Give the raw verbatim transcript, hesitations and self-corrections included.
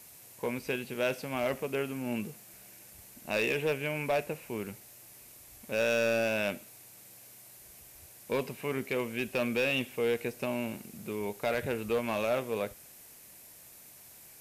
como se ele tivesse o maior poder do mundo. Aí eu já vi um baita furo. É... Outro furo que eu vi também foi a questão do cara que ajudou a Malévola.